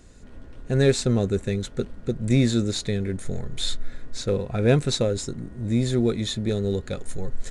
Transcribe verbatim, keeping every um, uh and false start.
And there's some other things, but, but these are the standard forms. So I've emphasized that these are what you should be on the lookout for.